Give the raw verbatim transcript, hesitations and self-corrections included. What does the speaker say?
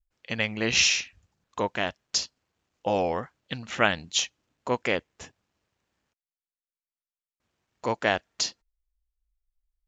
In English, coquette, or in French, coquette. Coquette.